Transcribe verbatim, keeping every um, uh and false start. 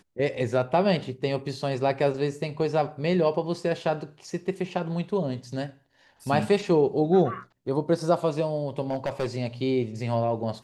É, exatamente, tem opções lá que às vezes tem coisa melhor para você achar do que você ter fechado muito antes, né? Mas Sim. fechou. Hugo, eu vou precisar fazer um, tomar um cafezinho aqui, desenrolar algumas